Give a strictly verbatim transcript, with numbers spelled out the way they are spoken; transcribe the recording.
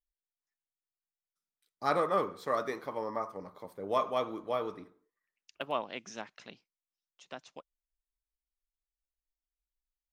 I don't know. Sorry, I didn't cover my mouth when I coughed there. Why? Why would? Why would he? Well, exactly. That's what.